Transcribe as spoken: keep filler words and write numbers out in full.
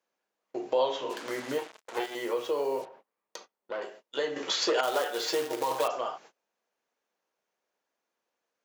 Also, we meet, we also like like say I like the same football club lah.